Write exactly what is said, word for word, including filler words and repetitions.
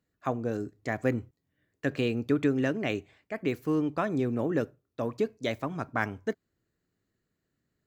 Hồng Ngự, Trà Vinh. Thực hiện chủ trương lớn này, các địa phương có nhiều nỗ lực tổ chức giải phóng mặt bằng tích